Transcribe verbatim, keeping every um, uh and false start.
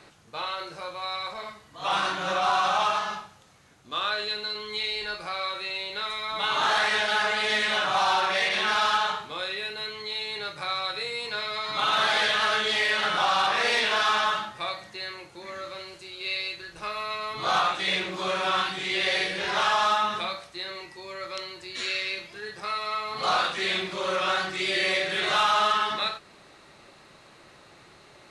बान्धवाः बान्धवाः मायनन्येन भावेन मायनन्येन भावेन मायनन्येन भावेन मायनन्येन भावेन भक्तिं कुर्वन्ति ये दृढां भक्तिं कुर्वन्ति ये दृढां भक्तिं कुर्वन्ति ये दृढां भक्तिं कुर्वन्ति ये दृढां